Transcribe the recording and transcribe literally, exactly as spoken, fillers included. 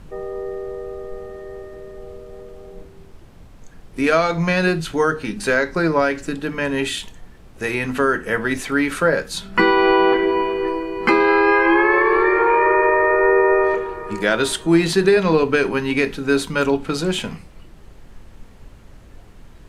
The augmenteds work exactly like the diminished. They invert every three frets. You got to squeeze it in a little bit when you get to this middle position.